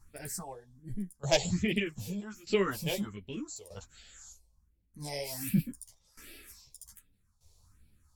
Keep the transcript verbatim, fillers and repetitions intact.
a sword. Right. Here's the sword. Now you have a blue sword. Yeah.